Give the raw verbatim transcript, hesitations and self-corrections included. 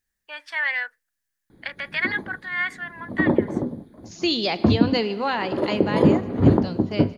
Qué chévere. Este, ¿tienen la oportunidad de subir montañas? Sí, aquí donde vivo hay, hay varias, entonces